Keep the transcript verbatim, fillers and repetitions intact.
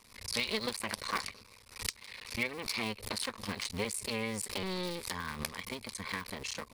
So it looks like a pie. You're going to take a circle punch. This is a, um, I think it's a half inch circle